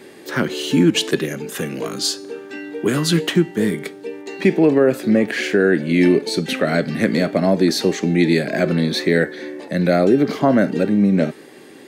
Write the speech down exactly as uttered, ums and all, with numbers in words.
That's how huge the damn thing was. Whales are too big. People of Earth, make sure you subscribe and hit me up on all these social media avenues here, and uh, leave a comment letting me know